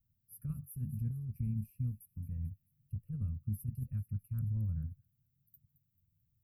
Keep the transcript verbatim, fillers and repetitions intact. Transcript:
Scott sent General James Shields' brigade to Pillow, who sent it after Cadwalader.